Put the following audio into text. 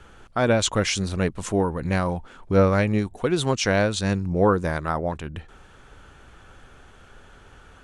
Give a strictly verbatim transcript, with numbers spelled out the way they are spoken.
I'd asked questions the night before, but now, well, I knew quite as much as, and more than, I wanted.